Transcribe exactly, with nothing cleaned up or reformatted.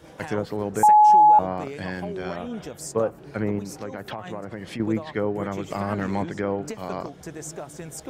affected us a little bit. Uh, and uh, but I mean, like I talked about, I think a few weeks ago when I was on, or a month ago, uh,